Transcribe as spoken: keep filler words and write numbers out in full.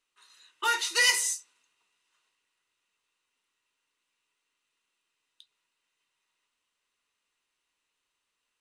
Watch this!